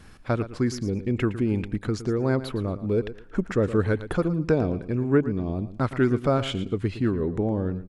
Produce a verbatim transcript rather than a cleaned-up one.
Had a policeman intervened because their lamps were not lit, Hoopdriver had cut them down and ridden on after the fashion of a hero born.